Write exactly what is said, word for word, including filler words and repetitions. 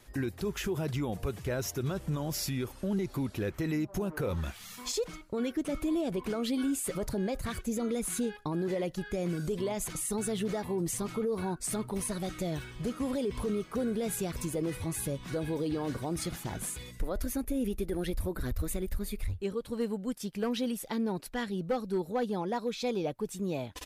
Le talk-show radio en podcast maintenant sur on écoute la télé point com. Chut, on écoute la télé avec l'Angélis, votre maître artisan glacier. En Nouvelle-Aquitaine, des glaces sans ajout d'arôme, sans colorant, sans conservateur. Découvrez les premiers cônes glacés artisanaux français dans vos rayons en grande surface. Pour votre santé, évitez de manger trop gras, trop salé, trop sucré. Et retrouvez vos boutiques l'Angélis à Nantes, Paris, Bordeaux, Royan, La Rochelle et La Cotinière.